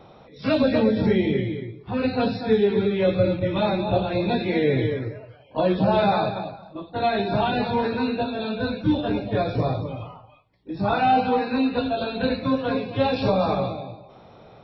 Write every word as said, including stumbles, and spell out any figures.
Sebenarnya, mereka sendiri dunia beriman pakai lagi. Isara, makna isara jodoh kalandar tu kerja sah. Isara jodoh kalandar tu kerja sah.